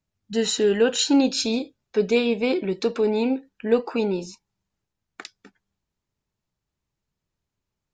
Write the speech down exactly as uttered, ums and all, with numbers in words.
De ce Locinici peut dériver le toponyme Locquiniz.